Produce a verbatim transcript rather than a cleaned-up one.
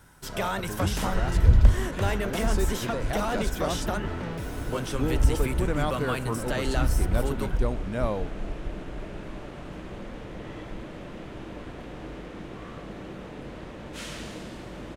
Gar nichts verstanden. Nein, im Ernst, ich hab gar nichts verstanden. Und schon witzig, wie du über meinen Style lachst, wo du...